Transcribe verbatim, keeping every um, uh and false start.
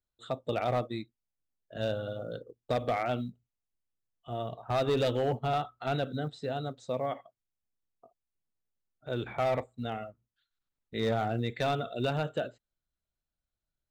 الخط العربي آه طبعا آه هذه لغوها. أنا بنفسي أنا بصراحة الحرف نعم، يعني كان لها تأثير